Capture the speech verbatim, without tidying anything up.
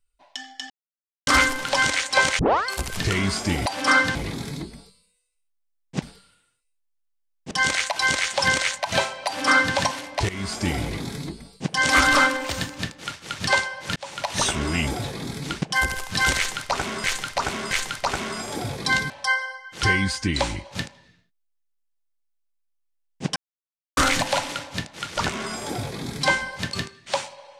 Tasty. Tasty. Sweet. Tasty.